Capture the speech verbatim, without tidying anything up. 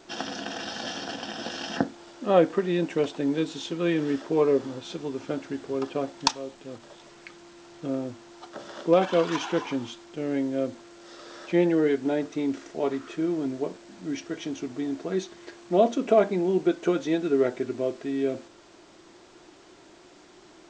Oh, pretty interesting. There's a civilian reporter, a civil defense reporter, talking about uh, uh, blackout restrictions during uh, January of nineteen forty-two and what restrictions would be in place. And also talking a little bit towards the end of the record about the uh,